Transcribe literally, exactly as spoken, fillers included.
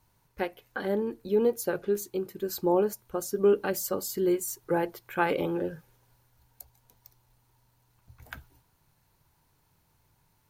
Pack "n" unit circles into the smallest possible isosceles right triangle.